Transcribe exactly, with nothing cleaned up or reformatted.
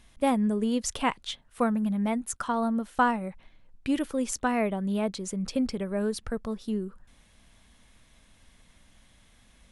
Then the leaves catch, forming an immense column of fire, beautifully spired on the edges and tinted a rose-purple hue.